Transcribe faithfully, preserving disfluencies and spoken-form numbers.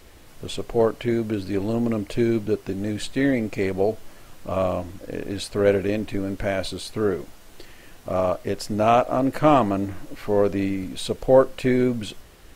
The support tube is the aluminum tube that the new steering cable um, is threaded into and passes through. Uh, it's not uncommon for the support tubes